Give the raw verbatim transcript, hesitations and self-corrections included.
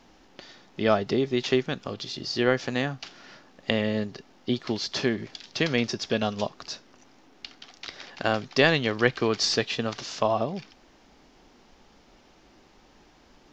the I D of the achievement. I'll just use zero for now, and equals two. two means it's been unlocked. Um, down in your records section of the file,